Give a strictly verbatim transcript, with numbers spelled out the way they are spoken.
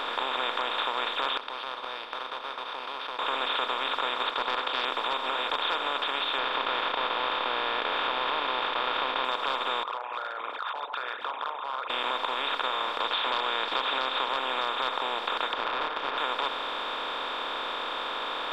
Głównej Państwowej Straży Pożarnej, Narodowego Funduszu Ochrony Środowiska i Gospodarki Wodnej. Potrzebny oczywiście jest tutaj wkład własny samorządów, ale są to naprawdę ogromne kwoty. Dąbrowa i Makowiska otrzymały dofinansowanie na zakup takich